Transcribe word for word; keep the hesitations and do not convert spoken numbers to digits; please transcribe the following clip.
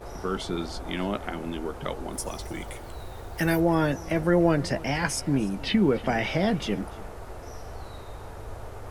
versus, you know what, I only worked out once last week. And I want everyone to ask me, too, if I had gym.